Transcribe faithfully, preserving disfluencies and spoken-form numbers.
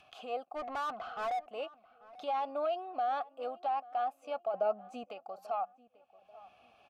खेलकुदमा भारतले क्यानोइङमा एउटा काँस्य पदक जितेको छ।